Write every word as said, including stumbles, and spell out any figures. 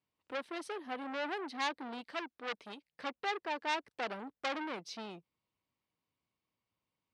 Professor Harimohan झाक लिखल पोथी खट्टर काकाक तरंग पढ़ने छी।